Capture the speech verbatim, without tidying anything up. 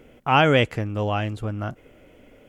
I reckon the Lions win that.